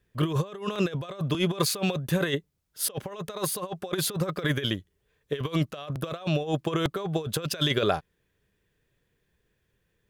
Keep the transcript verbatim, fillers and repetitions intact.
ଗୃହ ଋଣ ନେବାର ଦୁଇ ବର୍ଷ ମଧ୍ୟରେ ସଫଳତାର ସହ ପରିଶୋଧ କରିଦେଲି, ଏବଂ ତା' ଦ୍ୱାରା ମୋ ଉପରୁ ଏକ ବୋଝ ଚାଲିଗଲା।